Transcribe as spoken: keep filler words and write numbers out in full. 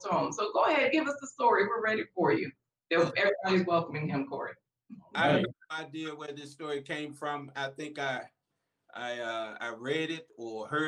him. So go ahead, give us the story. We're ready for you. Everybody's welcoming him, Corey. I have no idea where this story came from. I think I I uh, I read it or heard